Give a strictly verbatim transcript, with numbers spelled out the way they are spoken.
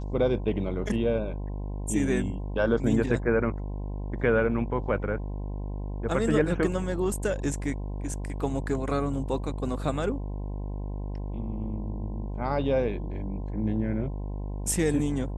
pura de tecnología. Sí, y de ya los niños ninja. se quedaron se quedaron un poco atrás. Y a mí lo, ya lo que no me gusta es que es que como que borraron un poco a Konohamaru. Mm, ah, ya el, el, el niño, ¿no? Sí, el niño.